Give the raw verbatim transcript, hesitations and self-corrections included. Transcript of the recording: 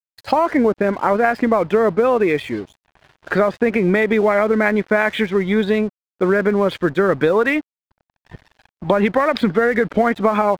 talking with him, I was asking about durability issues. Because I was thinking maybe why other manufacturers were using the ribbon was for durability. But he brought up some very good points about how